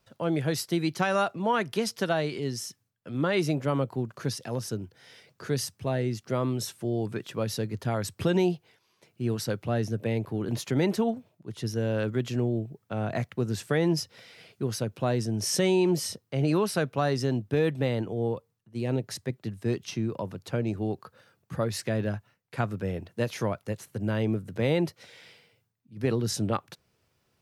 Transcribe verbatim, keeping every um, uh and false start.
I'm your host, Stevie Taylor. My guest today is an amazing drummer called Chris Ellison. Chris plays drums for virtuoso guitarist Plini. He also plays in a band called Instrumental, which is an original uh, act with his friends. He also plays in Seams, and he also plays in Birdman, or The Unexpected Virtue of a Tony Hawk Pro Skater cover band. That's right, that's the name of the band. You better listen up.